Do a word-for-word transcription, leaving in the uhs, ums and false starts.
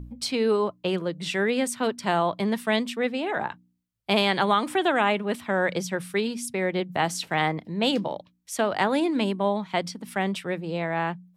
to a luxurious hotel in the French Riviera. And along for the ride with her is her free-spirited best friend, Mabel. So Ellie and Mabel head to the French Riviera,